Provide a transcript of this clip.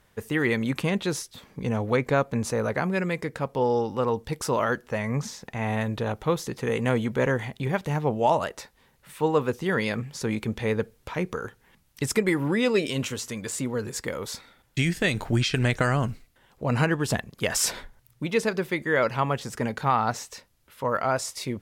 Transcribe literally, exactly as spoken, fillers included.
Ethereum, you can't just, you know, wake up and say like, I'm going to make a couple little pixel art things and uh, post it today. No, you better, you have to have a wallet full of Ethereum so you can pay the piper. It's going to be really interesting to see where this goes. Do you think we should make our own? one hundred percent, yes. We just have to figure out how much it's going to cost for us to